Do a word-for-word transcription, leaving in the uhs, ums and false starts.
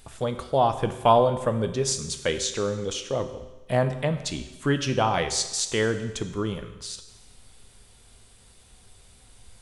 A flint cloth had fallen from the Disson's face during the struggle, and empty, frigid eyes stared into Brienne's.